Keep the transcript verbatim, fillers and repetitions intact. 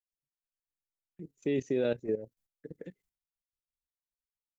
Sí, sí da, sí da.